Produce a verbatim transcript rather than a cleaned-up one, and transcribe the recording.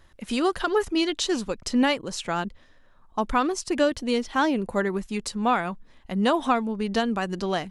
If you will come with me to Chiswick tonight, Lestrade, I'll promise to go to the Italian quarter with you tomorrow, and no harm will be done by the delay.